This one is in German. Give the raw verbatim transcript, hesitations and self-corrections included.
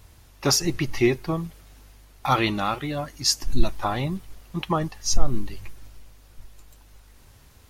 Das Epitheton "arenaria" ist Latein und meint sandig.